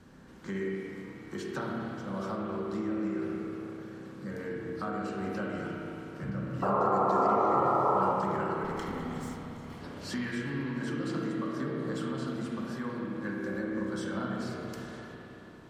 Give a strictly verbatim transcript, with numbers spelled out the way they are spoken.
que están trabajando día a día en el área sanitaria que brillantemente dirige la antegrana de Jiménez. Sí, es, un, es una satisfacción, es una satisfacción el tener profesionales